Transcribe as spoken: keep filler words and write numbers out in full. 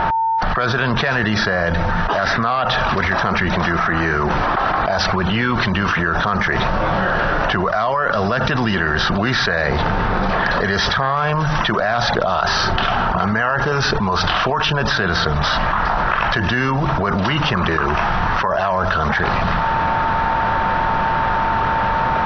President Kennedy said, ask not what your country can do for you, ask what you can do for your country. To our elected leaders, we say, it is time to ask us, America's most fortunate citizens, to do what we can do for our country.